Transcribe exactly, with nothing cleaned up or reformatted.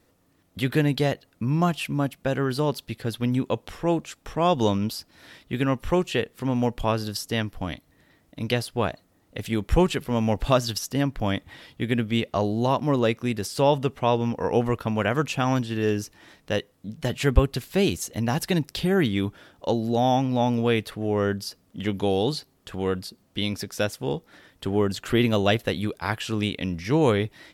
you're going to get much, much better results, because when you approach problems, you're going to approach it from a more positive standpoint. And guess what? If you approach it from a more positive standpoint, you're going to be a lot more likely to solve the problem or overcome whatever challenge it is that that you're about to face. And that's going to carry you a long, long way towards your goals, towards being successful, towards creating a life that you actually enjoy,